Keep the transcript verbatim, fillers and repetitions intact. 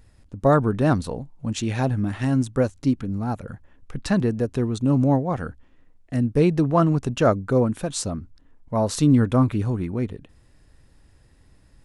The barber damsel, when she had him a hand's breadth deep in lather, pretended that there was no more water, and bade the one with the jug go and fetch some, while Señor Don Quixote waited.